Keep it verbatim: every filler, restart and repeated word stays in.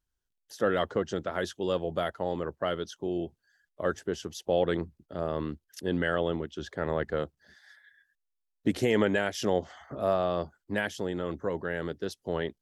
started out coaching at the high school level back home at a private school, Archbishop Spalding um, in Maryland, which is kind of like a, became a national, uh, nationally known program at this point.